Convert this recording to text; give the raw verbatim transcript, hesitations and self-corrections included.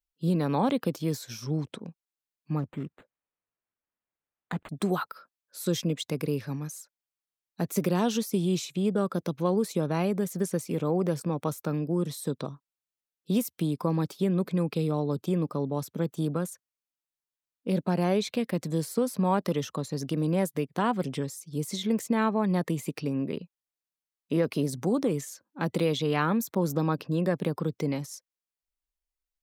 Ji nenori, kad jis žūtų, matyt. Atiduok, sušnipštė Greihamas. Atsigręžusi ji išvydo, kad apvalus jo veidas visas įraudęs nuo pastangų ir siuto. Jis pyko, mat ji nukniaukė jo lotynų kalbos pratybas ir pareiškė, kad visus moteriškosios giminės daiktavardžius jis išlinksniavo netaisyklingai. Jokiais būdais, atrėžė jam, spausdama knygą prie krūtinės.